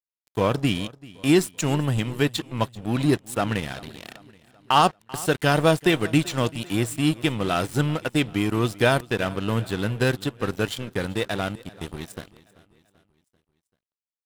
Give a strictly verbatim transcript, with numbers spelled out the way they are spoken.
ਕੌਰ ਦੀ ਇਸ ਚੋਣ ਮੁਹਿੰਮ ਵਿੱਚ ਮਕਬੂਲੀਅਤ ਸਾਹਮਣੇ ਆ ਰਹੀ ਹੈ। ਆਪ ਸਰਕਾਰ ਵਾਸਤੇ ਵੱਡੀ ਚੁਣੌਤੀ ਇਹ ਸੀ ਕਿ ਮੁਲਾਜ਼ਮ ਅਤੇ ਬੇਰੋਜ਼ਗਾਰ ਧਿਰਾਂ ਵੱਲੋਂ ਜਲੰਧਰ 'ਚ ਪ੍ਰਦਰਸ਼ਨ ਕਰਨ ਦੇ ਐਲਾਨ ਕੀਤੇ ਹੋਏ ਸਨ।